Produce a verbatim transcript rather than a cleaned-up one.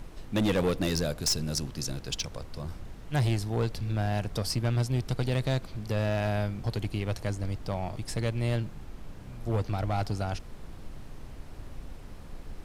Mennyire volt nehéz elköszönni az U tizenötös csapattól? Nehéz volt, mert a szívemhez nőttek a gyerekek, de hatodik évet kezdem itt a X-Szegednél, volt már változás.